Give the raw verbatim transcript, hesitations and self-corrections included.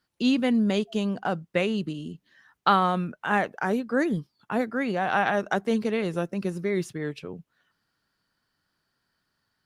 even making a baby. Um, I I agree. I agree. I I I think it is. I think it's very spiritual.